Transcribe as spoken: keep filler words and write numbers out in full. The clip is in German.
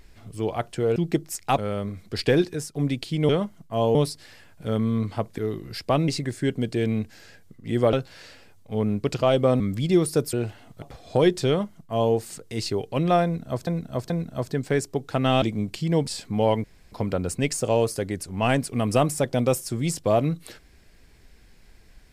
so aktuell gibt's ab, äh, bestellt ist um die Kino aus. Ähm, habt ihr Spannliche geführt mit den jeweils und Betreibern, Videos dazu ab heute auf Echo Online, auf, den, auf, den, auf dem Facebook-Kanal, liegen Kino. Morgen kommt dann das nächste raus, da geht es um Mainz und am Samstag dann das zu Wiesbaden.